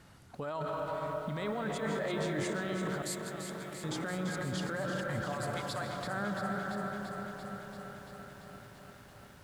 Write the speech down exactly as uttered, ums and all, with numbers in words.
Well, you may want to check the age of your string because the strings can stretch and cause a deep cycle turn.